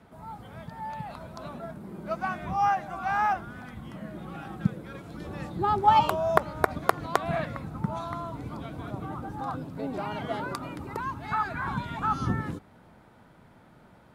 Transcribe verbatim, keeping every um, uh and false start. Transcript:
Come on, Wade! Good, Jonathan.